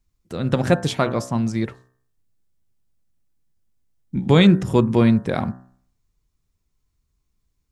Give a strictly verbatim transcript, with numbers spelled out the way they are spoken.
طب انت ما خدتش حاجة اصلا، زيرو. بوينت، خد بوينت يا عم.